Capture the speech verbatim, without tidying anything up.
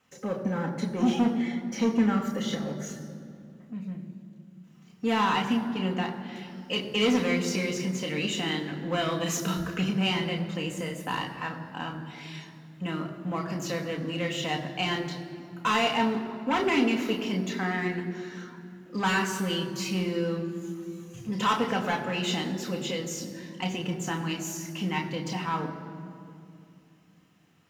book not to be taken off the shelves. Mm-hmm. Yeah, I think, you know, that it, it is a very serious consideration. Will this book be banned in places that have, um, you know, more conservative leadership? And I am wondering if we can turn lastly to the topic of reparations, which is, I think, in some ways connected to how